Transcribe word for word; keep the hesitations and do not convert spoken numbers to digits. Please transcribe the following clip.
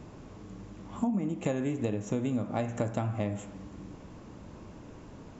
How many calories does a serving of Ice Kachang have?